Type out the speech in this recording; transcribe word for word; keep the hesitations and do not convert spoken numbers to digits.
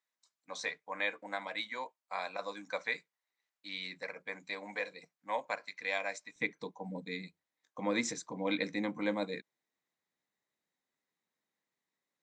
no sé, poner un amarillo al lado de un café y de repente un verde, ¿no? Para que creara este efecto como de, como dices, como él, él tiene un problema de